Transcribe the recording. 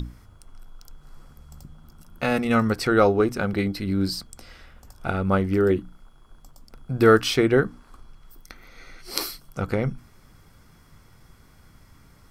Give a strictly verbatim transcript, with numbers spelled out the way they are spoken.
And in our material weight, I'm going to use uh, my V-Ray dirt shader. Okay.